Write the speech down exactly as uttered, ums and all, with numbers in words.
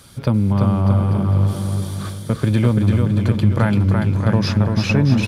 Там, там, там определенным, определенным таким правильным, правильным, хорошим отношением.